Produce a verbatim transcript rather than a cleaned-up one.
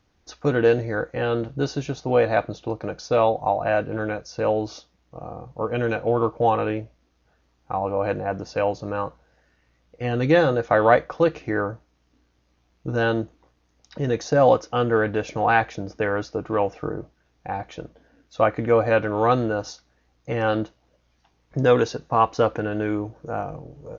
to put it in here. And this is just the way it happens to look in Excel. I'll add internet sales uh, or internet order quantity. I'll go ahead and add the sales amount. And again, if I right click here, then in Excel it's under additional actions. There is the drill through action. So I could go ahead and run this, and notice it pops up in a new uh,